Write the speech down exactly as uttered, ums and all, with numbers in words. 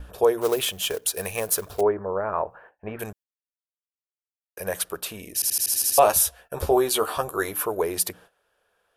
employee relationships, enhance employee morale, and even and expertise. Plus, employees are hungry for ways to